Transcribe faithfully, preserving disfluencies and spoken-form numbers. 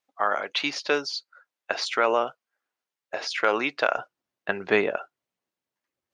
are Artistas, Estrella, Estrellita, and Vea.